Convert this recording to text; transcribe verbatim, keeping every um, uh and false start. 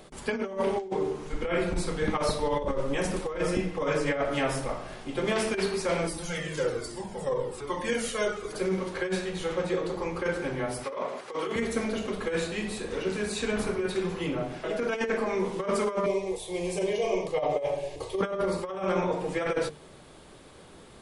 W tym roku wybraliśmy sobie hasło Miasto Poezji, Poezja Miasta. I to miasto jest pisane z dużej litery, z dwóch powodów. Po pierwsze, chcemy podkreślić, że chodzi o to konkretne miasto. Po drugie, chcemy też podkreślić, że to jest siedemsetlecie Lublina. I to daje taką bardzo ładną, w sumie niezamierzoną klamę, która pozwala nam opowiadać